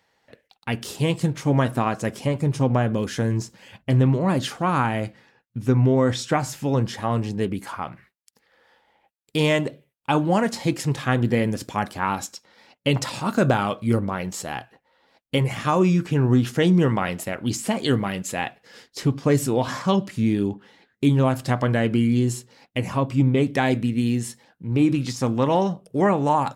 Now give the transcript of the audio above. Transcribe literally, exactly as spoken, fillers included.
I can't control my thoughts. I can't control my emotions. And the more I try, the more stressful and challenging they become. And I want to take some time today in this podcast and talk about your mindset and how you can reframe your mindset, reset your mindset to a place that will help you in your life with type one diabetes and help you make diabetes maybe just a little or a lot